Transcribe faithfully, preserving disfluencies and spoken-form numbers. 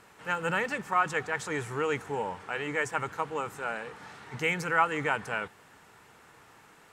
Now, the Niantic project actually is really cool. I know you guys have a couple of uh, games that are out there. You got uh,